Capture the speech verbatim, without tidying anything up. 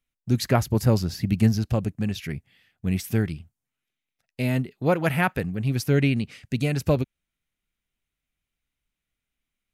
Luke's gospel tells us he begins his public ministry when he's thirty. And what, what happened when he was thirty and he began his public